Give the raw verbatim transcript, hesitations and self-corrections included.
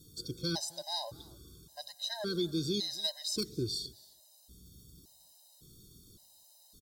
to cast them out, and to cure every disease and every sickness.